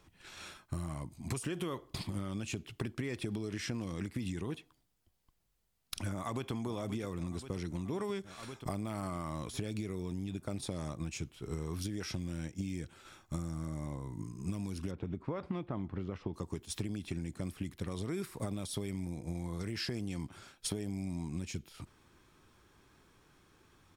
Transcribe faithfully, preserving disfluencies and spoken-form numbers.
После этого, значит, предприятие было решено ликвидировать. Об этом было объявлено госпоже Гундоровой. Она среагировала не до конца, значит, взвешенно и, на мой взгляд, адекватно. Там произошел какой-то стремительный конфликт, разрыв. Она своим решением, своим, значит...